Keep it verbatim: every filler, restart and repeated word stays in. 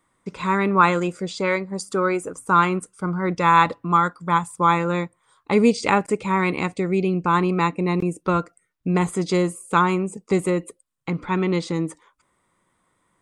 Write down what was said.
to Karen Wiley for sharing her stories of signs from her dad, Mark Rassweiler. I reached out to Karen after reading Bonnie McInerney's book, Messages, Signs, Visits, and Premonitions